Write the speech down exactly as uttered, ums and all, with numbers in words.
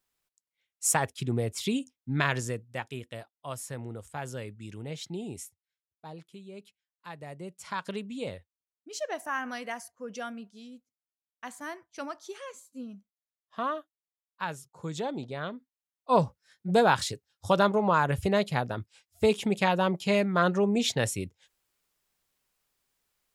صد کیلومتری مرز دقیق آسمون و فضای بیرونش نیست، بلکه یک عدد تقریبیه. میشه بفرمایید از کجا میگید؟ اصلا شما کی هستین؟ ها؟ از کجا میگم؟ اوه ببخشید، خودم رو معرفی نکردم. فکر میکردم که من رو میشناسید.